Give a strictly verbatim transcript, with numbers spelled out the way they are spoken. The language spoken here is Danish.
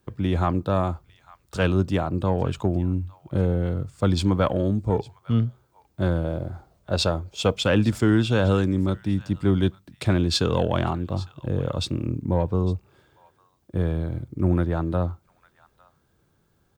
at blive ham, der drillede de andre over i skolen, øh, for ligesom at være ovenpå. Mm. Øh, altså, så, så alle de følelser, jeg havde inde i mig, de, de blev lidt kanaliseret over i andre, øh, og sådan mobbede øh, nogle af de andre